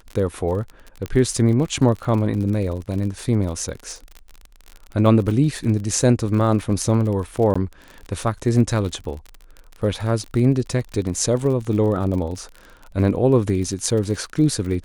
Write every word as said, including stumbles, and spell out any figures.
therefore, appears to me much more common in the male than in the female sex. And on the belief in the descent of man from some lower form, the fact is intelligible, for it has been detected in several of the lower animals, and in all of these it serves exclusively